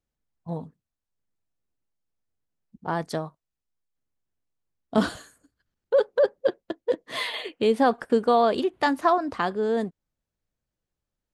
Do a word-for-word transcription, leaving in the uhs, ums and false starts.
어, 맞아. 그래서 그거 일단 사온 닭은